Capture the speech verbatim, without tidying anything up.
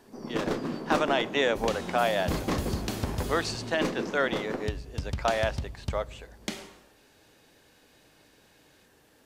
you have an idea of what a chiasm is. Versus ten to thirty is, is a chiastic structure.